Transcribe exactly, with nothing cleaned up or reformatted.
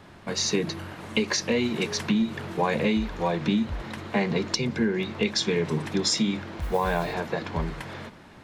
I set X A, X B, Y A, Y B, and a temporary X variable. You'll see why I have that one.